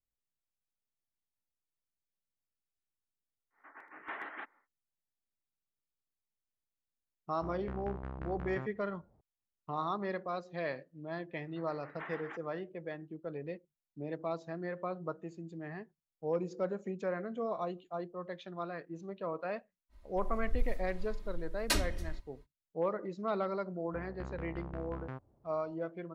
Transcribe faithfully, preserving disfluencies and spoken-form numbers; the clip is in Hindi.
हाँ भाई, वो वो बेफिक्र। हाँ हाँ, मेरे पास है। मैं कहने वाला था तेरे से भाई कि BenQ का ले ले। मेरे पास है, मेरे पास बत्तीस इंच में है। और इसका जो फीचर है ना, जो आई आई प्रोटेक्शन वाला है, इसमें क्या होता है, ऑटोमेटिक एडजस्ट कर लेता है ब्राइटनेस को। और इसमें अलग अलग मोड हैं, जैसे रीडिंग मोड या फिर